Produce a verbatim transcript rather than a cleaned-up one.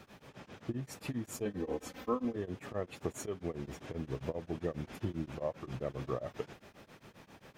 These two signals firmly entrench the siblings in the bubblegum teen buffer demographic.